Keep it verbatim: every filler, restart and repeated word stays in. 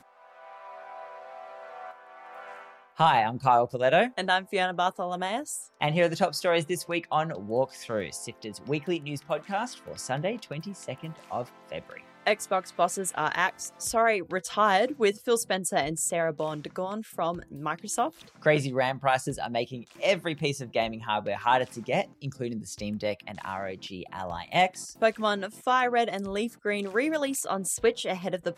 Hi, I'm Kyle Coletto. And I'm Fiona Bartholomeus. And here are the top stories this week on Walkthrough, Sifter's weekly news podcast for Sunday, twenty-second of February. Xbox bosses are axed, sorry, retired, with Phil Spencer and Sarah Bond gone from Microsoft. Crazy RAM prices are making every piece of gaming hardware harder to get, including the Steam Deck and R O G Ally X. Pokemon Fire Red and Leaf Green re-release on Switch ahead of the